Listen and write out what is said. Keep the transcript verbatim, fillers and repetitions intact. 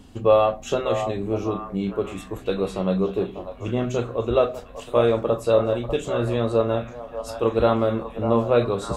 liczba przenośnych wyrzutni i pocisków tego samego typu. W Niemczech od lat trwają prace analityczne związane z programem nowego systemu